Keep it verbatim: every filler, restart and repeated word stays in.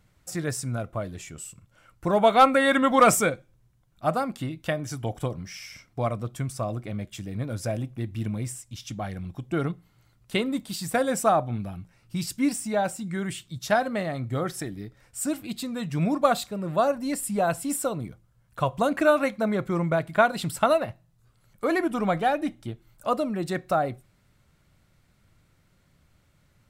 resimler paylaşıyorsun. Propaganda yeri mi burası? Adam ki kendisi doktormuş. Bu arada tüm sağlık emekçilerinin özellikle bir Mayıs İşçi Bayramı'nı kutluyorum. Kendi kişisel hesabımdan hiçbir siyasi görüş içermeyen görseli sırf içinde Cumhurbaşkanı var diye siyasi sanıyor. Kaplan Kral reklamı yapıyorum belki kardeşim, sana ne? Öyle bir duruma geldik ki adım Recep Tayyip